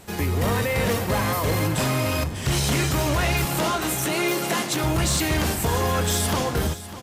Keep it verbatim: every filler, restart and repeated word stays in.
Be running around. You can wait for the things that you're wishing for. Just hold it.